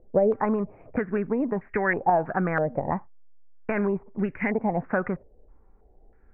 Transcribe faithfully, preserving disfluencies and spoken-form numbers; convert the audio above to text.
right? I mean, because we read the story of America and we, we tend to kind of focus